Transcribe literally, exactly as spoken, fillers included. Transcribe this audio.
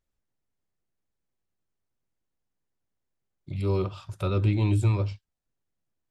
Yo, haftada bir gün izin var.